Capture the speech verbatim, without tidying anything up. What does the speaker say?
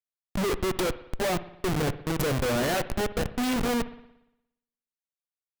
iliyokuwa inafunza ndoa yako hivyo